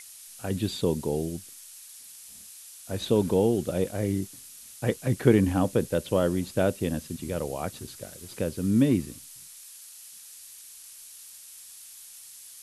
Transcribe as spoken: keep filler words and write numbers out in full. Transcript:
I just saw gold. I saw gold. I, I, I, I couldn't help it. That's why I reached out to you and I said, you got to watch this guy. This guy's amazing.